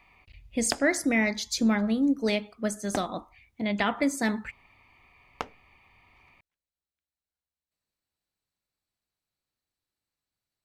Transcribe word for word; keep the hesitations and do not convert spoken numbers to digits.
His first marriage to Marlene Glick was dissolved. An adopted son